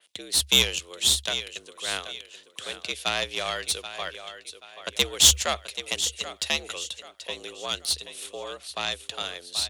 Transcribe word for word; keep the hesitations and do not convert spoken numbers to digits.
Two spears were stuck in the ground, twenty-five yards apart, but they were struck and entangled only once in four or five times.